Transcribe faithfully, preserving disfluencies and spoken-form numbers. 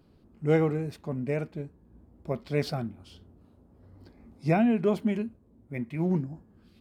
luego de esconderte por tres años. Ya en el dos mil veintiuno,